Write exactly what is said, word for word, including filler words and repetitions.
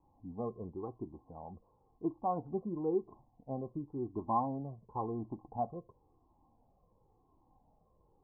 He wrote and directed the film. It stars Vicki Lake, and it features Divine, Colleen Fitzpatrick,